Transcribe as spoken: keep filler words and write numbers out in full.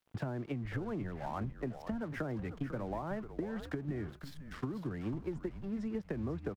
time enjoying your lawn instead of trying to keep it alive, there's good news. TruGreen is the easiest and most